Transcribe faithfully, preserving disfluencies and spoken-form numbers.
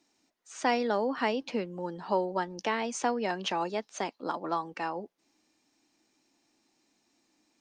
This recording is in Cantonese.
細佬喺屯門浩運街收養左一隻流浪狗